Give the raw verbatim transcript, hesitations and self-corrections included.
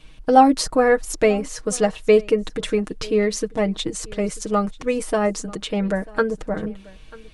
A large square of space was left vacant between the tiers of benches placed along three sides of the chamber and the throne.